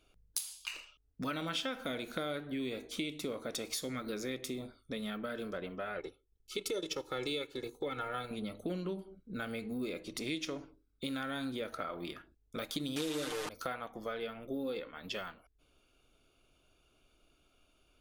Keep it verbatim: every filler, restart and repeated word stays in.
Bwana Mashaka alikaa juu ya kiti wakati akisoma gazeti lenye habari mbalimbali. Kiti alichokalia kilikuwa na rangi nyekundu na miguu ya kiti hicho ina rangi ya kahawia, lakini yeye alionekana kuvalia nguo ya manjano.